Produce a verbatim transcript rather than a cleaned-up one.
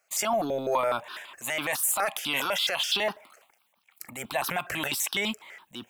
aux euh, investisseurs qui recherchaient des placements plus risqués, des